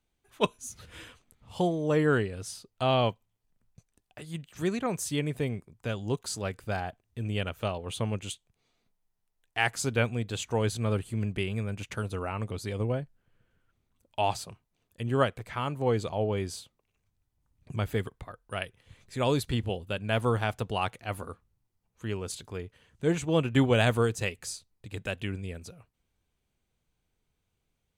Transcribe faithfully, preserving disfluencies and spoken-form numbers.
was hilarious. Uh, you really don't see anything that looks like that in the N F L, where someone just accidentally destroys another human being and then just turns around and goes the other way. Awesome. And you're right, the convoy is always my favorite part, right? Because you got all these people that never have to block ever, realistically. They're just willing to do whatever it takes to get that dude in the end zone.